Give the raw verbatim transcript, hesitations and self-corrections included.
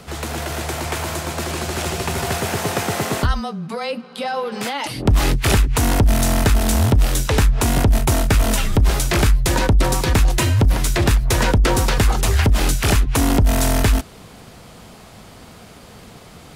I'ma break your neck.